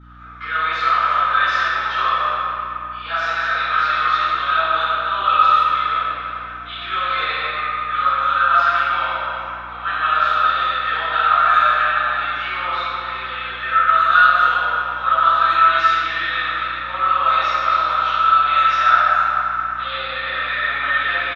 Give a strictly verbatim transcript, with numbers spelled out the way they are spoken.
Creo que eso nos fortalece mucho y hace salir al cien por ciento del auto en todos los circuitos. Y creo que los, los demás equipos, como mismo el caso de, de Honda en Rafaela, eran competitivos, eh, pero no tanto, o no mantuvieron ese nivel en, en Córdoba, y así pasó con Toyota también. O sea, eh, es de humildad que